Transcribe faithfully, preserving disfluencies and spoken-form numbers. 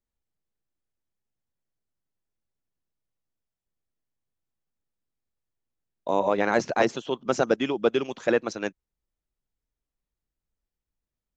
اه اه، يعني عايز عايز صوت مثلا، بديله بديله مدخلات مثلا.